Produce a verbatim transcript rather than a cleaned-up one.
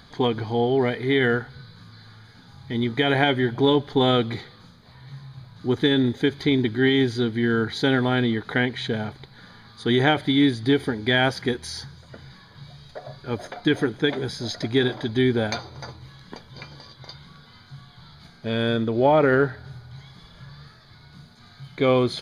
plug hole right here, and you've got to have your glow plug within fifteen degrees of your center line of your crankshaft. So you have to use different gaskets of different thicknesses to get it to do that. And the water goes